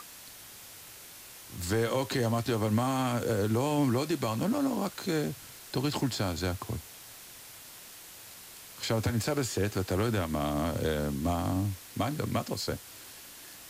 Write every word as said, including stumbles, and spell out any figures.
ואוקיי, אמרתי, אבל מה, לא, לא דיברנו, לא, לא, רק תוריד חולצה, זה הכל. עכשיו, אתה נמצא בסט ואתה לא יודע מה, מה, מה, מה אתה עושה.